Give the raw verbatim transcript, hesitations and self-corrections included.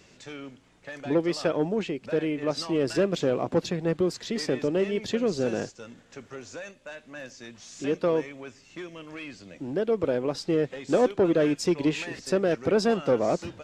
Mluví se o muži, který vlastně zemřel a po třech dnech byl vzkřísen. To není přirozené. Je to nedobré, vlastně neodpovídající, když chceme prezentovat